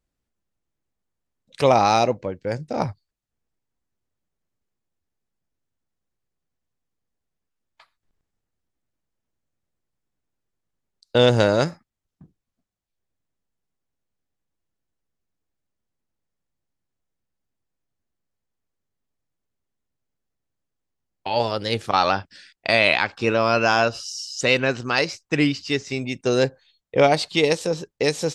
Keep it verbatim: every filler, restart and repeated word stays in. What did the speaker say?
Claro, pode perguntar. Aham. Oh, nem fala. É, aquilo é uma das cenas mais tristes, assim, de toda. Eu acho que essa, essa